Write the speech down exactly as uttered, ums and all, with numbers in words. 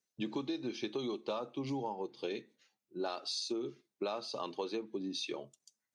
Du côté de chez Toyota, toujours en retrait, la se place en troisième position.